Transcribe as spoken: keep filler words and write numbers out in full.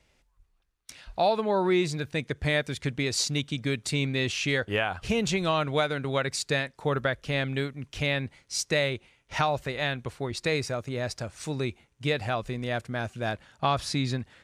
All the more reason to think the Panthers could be a sneaky good team this year, yeah. hinging on whether and to what extent quarterback Cam Newton can stay healthy. And before he stays healthy, he has to fully get healthy in the aftermath of that offseason